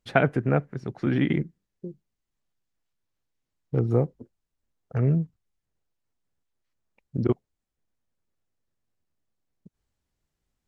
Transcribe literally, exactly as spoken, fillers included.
مش عارف تتنفس اكسجين. بالظبط. مم. دول.